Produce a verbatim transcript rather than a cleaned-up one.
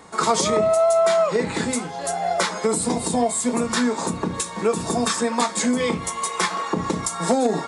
Craché, écrit de son sang sur le mur, le français m'a tué. Vous